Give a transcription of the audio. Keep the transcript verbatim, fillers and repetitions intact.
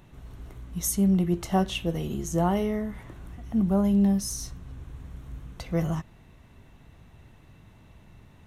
You seem to be touched with a desire and willingness to relax.